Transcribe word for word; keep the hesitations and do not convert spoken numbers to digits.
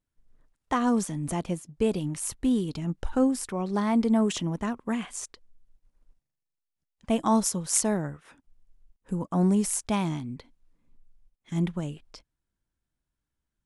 Thousands at his bidding speed and post or land and ocean without rest. They also serve, who only stand and wait.